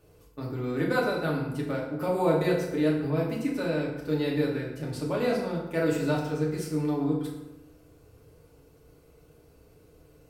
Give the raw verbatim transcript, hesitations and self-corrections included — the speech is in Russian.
Я говорю, ребята, там, типа, у кого обед, приятного аппетита, кто не обедает, тем соболезную. Короче, завтра записываем новый выпуск.